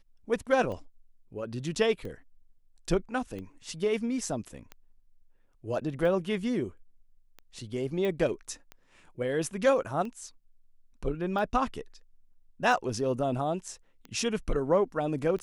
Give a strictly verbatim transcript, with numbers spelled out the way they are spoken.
With Gretel. What did you take her? Took nothing. She gave me something. What did Gretel give you? She gave me a goat. Where is the goat, Hans? Put it in my pocket. That was ill done, Hans. You should have put a rope round the goat's